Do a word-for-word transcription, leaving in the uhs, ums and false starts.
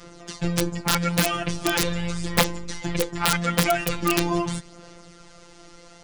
I can run fast, I can play the blues.